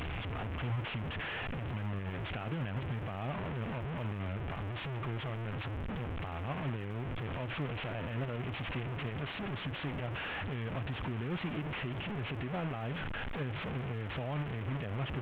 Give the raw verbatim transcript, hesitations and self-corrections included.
ret primitivt, at man øh, startede nærmest med bare øh, om at lade branchen gå sådan, altså bare at lave øh, opførelser af allerede eksisterende teatersucceser, øh, og det skulle laves i en take, så det var live øh, foran øh, hele Danmarks